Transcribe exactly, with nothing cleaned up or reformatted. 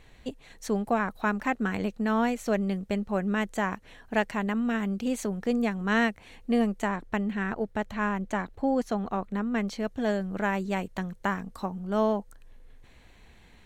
สูงกว่าความคาดหมายเล็กน้อยส่วนหนึ่งเป็นผลมาจากราคาน้ำมันที่สูงขึ้นอย่างมากเนื่องจากปัญหาอุปทานจากผู้ส่งออกน้ำมันเชื้อเพลิงรายใหญ่ต่างๆของโลก